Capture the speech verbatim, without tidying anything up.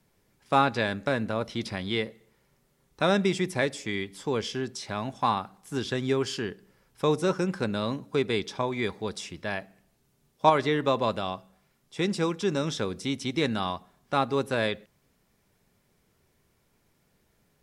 发展半导体产业，台湾必须采取措施强化自身优势，否则很可能会被超越或取代。华尔街日报报道，全球智能手机及电脑大多在